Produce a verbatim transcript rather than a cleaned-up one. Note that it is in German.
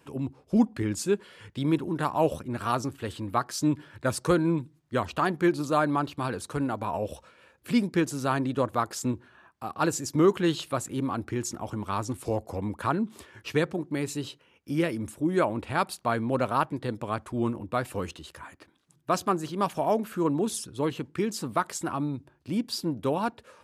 um Hutpilze, die mitunter auch in Rasenflächen wachsen. Das können ja Steinpilze sein manchmal, es können aber auch Fliegenpilze sein, die dort wachsen. Alles ist möglich, was eben an Pilzen auch im Rasen vorkommen kann. Schwerpunktmäßig eher im Frühjahr und Herbst bei moderaten Temperaturen und bei Feuchtigkeit. Was man sich immer vor Augen führen muss, solche Pilze wachsen am liebsten dort,